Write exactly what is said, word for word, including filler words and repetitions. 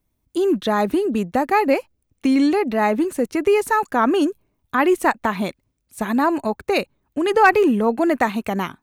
ᱤᱧ ᱰᱨᱟᱭᱵᱷᱤᱝ ᱵᱤᱨᱫᱟᱹᱜᱟᱲ ᱨᱮ ᱛᱤᱨᱞᱟᱹ ᱰᱨᱟᱭᱵᱷᱤᱝ ᱥᱮᱪᱮᱫᱤᱭᱟᱹ ᱥᱟᱶ ᱠᱟᱹᱢᱤᱧ ᱟᱹᱲᱤᱥᱟᱜ ᱛᱟᱦᱮᱸᱫ ᱾ ᱥᱟᱱᱟᱢ ᱚᱠᱛᱮ ᱩᱱᱤ ᱫᱚ ᱟᱹᱰᱤ ᱞᱚᱜᱚᱱᱮ ᱛᱟᱦᱮᱸ ᱠᱟᱱᱟ ᱾